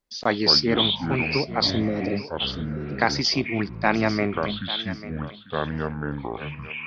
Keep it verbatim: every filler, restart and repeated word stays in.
fallecieron junto a su madre, casi simultáneamente.